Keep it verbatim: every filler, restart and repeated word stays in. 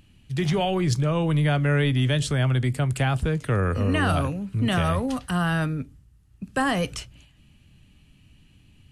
Did you always know when you got married, eventually I'm going to become Catholic? or, or No, okay. no. Um, but